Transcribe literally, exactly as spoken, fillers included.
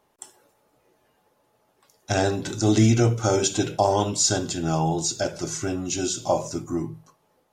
And the leader posted armed sentinels at the fringes of the group.